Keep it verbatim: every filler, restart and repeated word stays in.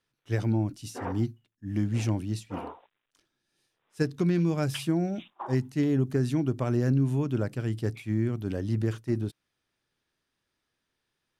clairement antisémite le huit janvier suivant. Cette commémoration a été l'occasion de parler à nouveau de la caricature, de la liberté de